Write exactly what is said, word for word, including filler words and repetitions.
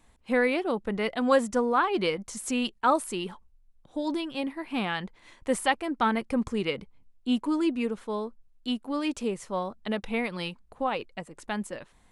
Harriet opened it and was delighted to see Elsie holding in her hand the second bonnet completed, equally beautiful, equally tasteful, and apparently quite as expensive.